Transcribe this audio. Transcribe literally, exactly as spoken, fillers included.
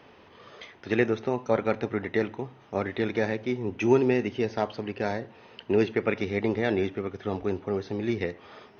तो चलिए दोस्तों कवर करते हैं पूरी डिटेल को। और डिटेल क्या है कि जून में देखिए साफ साफ लिखा है, न्यूज़पेपर की हेडिंग है और न्यूज़पेपर के थ्रू हमको इन्फॉर्मेशन मिली है